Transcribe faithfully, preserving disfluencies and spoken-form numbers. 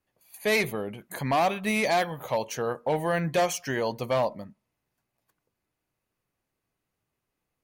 Favored commodity agriculture over industrial development.